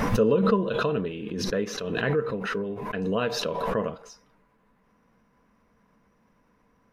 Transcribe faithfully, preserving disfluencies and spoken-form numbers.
The local economy is based on agricultural and livestock products.